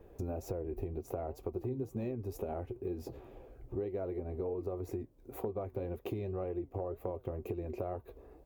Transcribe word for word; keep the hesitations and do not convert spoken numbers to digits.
necessarily the team that starts, but the team that's named to start is Ray Galligan in goals. Obviously, full back line of Cian Riley, Pádraig Faulkner and Killian Clark.